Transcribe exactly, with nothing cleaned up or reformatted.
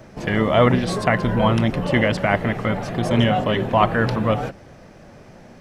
Two, I would have just attacked with one and then kept two guys back and equipped, because then you have like blocker for both.